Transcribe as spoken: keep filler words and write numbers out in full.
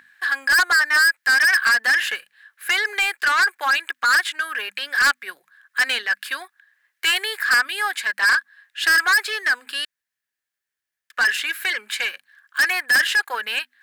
હંગામાના તરણ આદર્શે ફિલ્મને ત્રણ પોઈન્ટ પાંચનું રેટિંગ આપ્યું અને લખ્યું, તેની ખામીઓ છતાં શર્માજી નમકી સ્પર્શી ફિલ્મ છે અને દર્શકોને